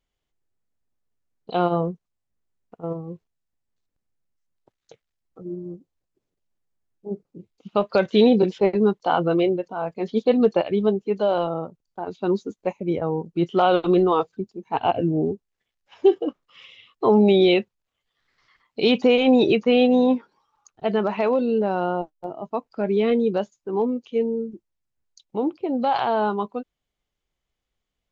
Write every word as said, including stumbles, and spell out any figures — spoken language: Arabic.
اه. اه. أمم، فكرتيني بالفيلم بتاع زمان، بتاع كان في فيلم تقريبا كده بتاع الفانوس السحري، او بيطلع له منه عفريت يحقق له امنيات. ايه تاني؟ ايه تاني؟ انا بحاول آه، افكر يعني، بس ممكن ممكن بقى ما كنت